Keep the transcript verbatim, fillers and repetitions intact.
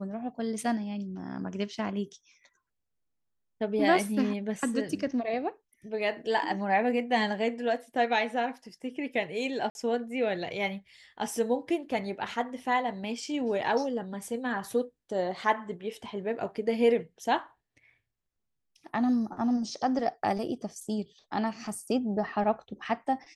بنروحه كل سنة يعني، ما ما اكدبش عليكي. طب بس يعني بس حدوتي كانت مرعبة. بجد لا مرعبة جدا انا لغاية دلوقتي. طيب عايزة اعرف تفتكري كان ايه الاصوات دي ولا يعني؟ اصل ممكن كان يبقى حد فعلا ماشي واول لما سمع صوت حد بيفتح الباب او كده هرب، صح؟ انا م- انا مش قادرة الاقي تفسير، انا حسيت بحركته حتى